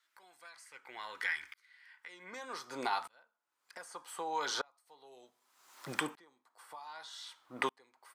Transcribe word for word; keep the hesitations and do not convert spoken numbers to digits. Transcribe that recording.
Conversa com alguém. Em menos de nada, essa pessoa já te falou do tempo que faz, do tempo que